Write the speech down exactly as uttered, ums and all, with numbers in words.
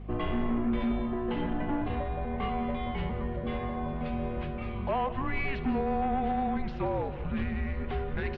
A breeze blowing softly makes